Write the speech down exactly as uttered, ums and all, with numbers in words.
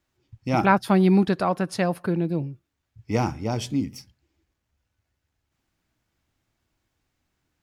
Ja. In plaats van je moet het altijd zelf kunnen doen. Ja, juist niet.